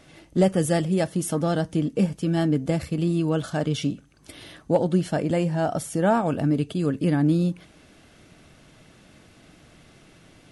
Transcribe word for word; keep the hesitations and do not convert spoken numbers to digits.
لا تزال هي في صدارة الاهتمام الداخلي والخارجي، وأضيف إليها الصراع الأمريكي الإيراني